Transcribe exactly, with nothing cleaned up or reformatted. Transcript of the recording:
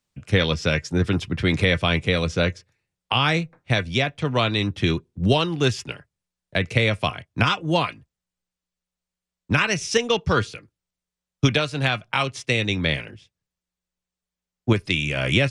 K L S X, the difference between K F I and K L S X. I have yet to run into one listener at K F I, not one, not a single person who doesn't have outstanding manners with the, uh, yes,